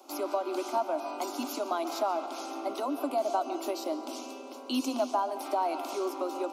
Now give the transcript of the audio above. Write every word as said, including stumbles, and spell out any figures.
your body recover and keeps your mind sharp. And don't forget about nutrition. Eating a balanced diet fuels both your